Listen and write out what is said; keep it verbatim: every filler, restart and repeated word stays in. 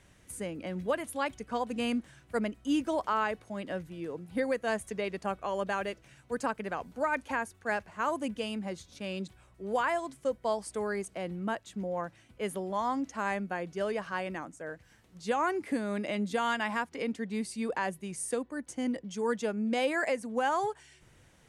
and what it's like to call the game from an eagle eye point of view. Here with us today to talk all about it, we're talking about broadcast prep, how the game has changed, wild football stories, and much more, is longtime Vidalia High announcer John Kuhn. And John, I have to introduce you as the Soperton, Georgia mayor as well.